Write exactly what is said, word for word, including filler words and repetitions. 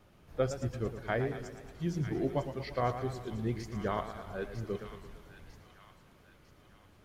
dass die Türkei diesen Beobachterstatus im nächsten Jahr erhalten wird.